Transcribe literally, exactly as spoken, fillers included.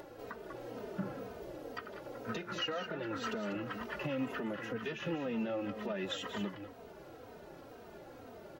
Dick's sharpening stone came from a traditionally known place in the